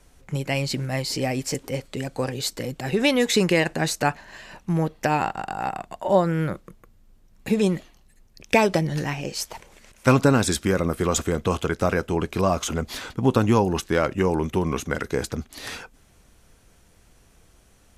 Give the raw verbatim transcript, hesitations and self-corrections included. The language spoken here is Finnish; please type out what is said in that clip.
niitä ensimmäisiä itse tehtyjä koristeita. Hyvin yksinkertaista, mutta on hyvin käytännönläheistä. Täällä on tänään siis vieraana filosofian tohtori Tarja Tuulikki-Laaksonen. Me puhutaan joulusta ja joulun tunnusmerkeistä.